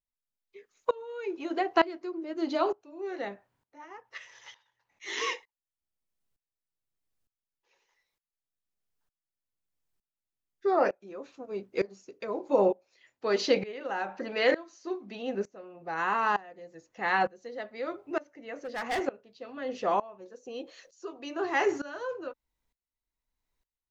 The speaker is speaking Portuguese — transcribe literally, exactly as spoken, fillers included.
Foi! E o detalhe, eu tenho medo de altura, tá? Foi, e eu fui. Eu disse: "Eu vou". Pois cheguei lá, primeiro subindo, são várias escadas. Você já viu umas crianças já rezando, que tinha umas jovens, assim, subindo rezando.